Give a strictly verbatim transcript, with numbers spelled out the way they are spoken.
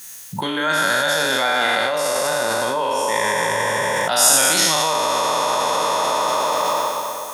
كل مثلا الناس اللي بعديها خلاص خلاص يعني اصل مفيش مفر